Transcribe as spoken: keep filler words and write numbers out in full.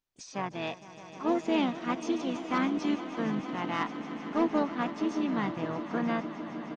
車でごぜんはちじさんじゅっぷんからごごはちじまで行っ